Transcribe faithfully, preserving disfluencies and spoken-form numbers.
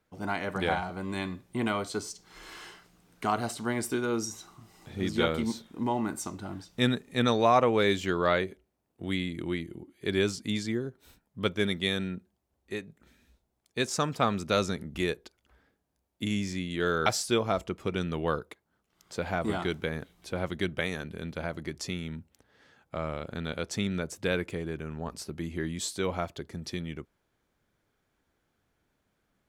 than I ever yeah. have. And then, you know, it's just God has to bring us through those, those yucky moments sometimes. In in a lot of ways, you're right. We we it is easier, but then again, it it sometimes doesn't get easier. I still have to put in the work to have yeah. a good band, to have a good band, and to have a good team, uh, and a, a team that's dedicated and wants to be here. You still have to continue to.